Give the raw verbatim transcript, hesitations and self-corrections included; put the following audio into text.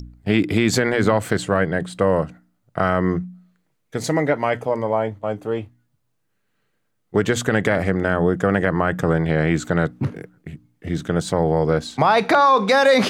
He he's in his office right next door. Um, can someone get Michael on the line, line three? We're just going to get him now. We're going to get Michael in here. He's going to he's going to solve all this. Michael, getting